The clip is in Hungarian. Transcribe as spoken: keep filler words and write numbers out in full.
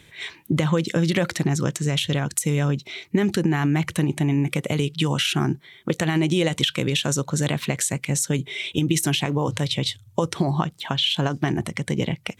De hogy, hogy rögtön ez volt az első reakciója, hogy nem tudnám megtanítani neked elég gyorsan, vagy talán egy élet is kevés azokhoz a reflexekhez, hogy én biztonságban ott hagy, otthon hagyhassalak benneteket a gyerekkel.